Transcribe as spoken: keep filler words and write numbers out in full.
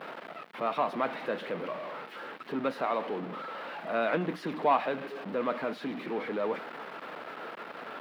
فخلاص ما تحتاج كاميرا، تلبسها على طول. عندك سلك واحد بدل ما كان سلك يروح إلى وحدة